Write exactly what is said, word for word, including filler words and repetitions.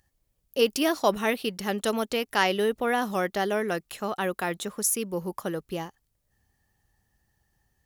এতিয়া সভাৰ সিদ্ধান্তমতে কাইলৈৰ পৰা হৰতালৰ লক্ষ্য আৰু কাৰ্যসূচী বহুখলপীয়া